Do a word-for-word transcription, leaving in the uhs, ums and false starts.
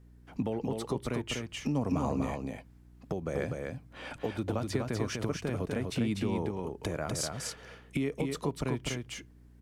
Bol ocko preč, preč normálne. normálne. Po B, od dvadsiateho štvrtého tretieho do teraz je ocko preč